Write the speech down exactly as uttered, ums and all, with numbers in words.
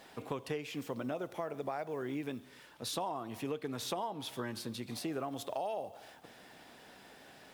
a quotation from another part of the Bible or even a song. If you look in the Psalms, for instance, you can see that almost all